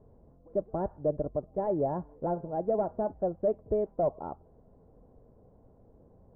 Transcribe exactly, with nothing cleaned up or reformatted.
cepat dan terpercaya, langsung aja WhatsApp ke Sekte Top Up.